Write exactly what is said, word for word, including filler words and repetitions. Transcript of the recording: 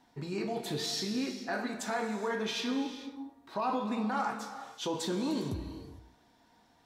Be able to see it every time you wear the shoe? Probably not. So to me,